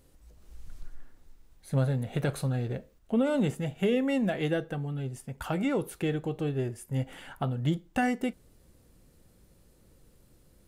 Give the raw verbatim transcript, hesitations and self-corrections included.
すいませんね。下手くそな絵で。このようにですね、平面な絵だったものにですね、影をつけることでですね、あの立体的